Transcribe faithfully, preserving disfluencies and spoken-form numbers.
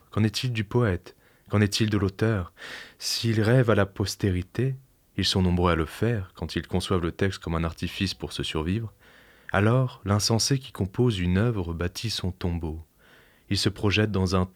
Qu'en est-il du poète? Qu'en est-il de l'auteur? S'ils rêvent à la postérité, ils sont nombreux à le faire quand ils conçoivent le texte comme un artifice pour se survivre, alors l'insensé qui compose une œuvre bâtit son tombeau. Il se projette dans un